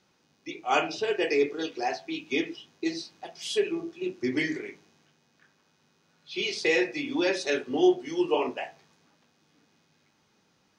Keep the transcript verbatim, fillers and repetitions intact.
The answer that April Glaspie gives is absolutely bewildering. She says the U S has no views on that.